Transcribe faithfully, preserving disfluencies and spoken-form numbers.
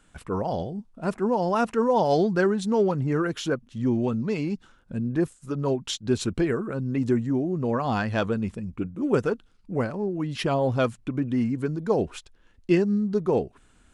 After all, after all, after all, there is no one here except you and me, and if the notes disappear, and neither you nor I have anything to do with it, well, we shall have to believe in the ghost. In the ghost.